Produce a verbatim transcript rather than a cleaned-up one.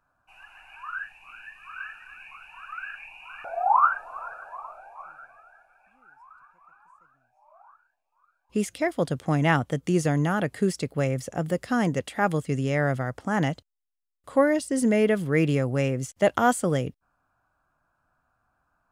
He's careful to point out that these are not acoustic waves of the kind that travel through the air of our planet. Chorus is made of radio waves that oscillate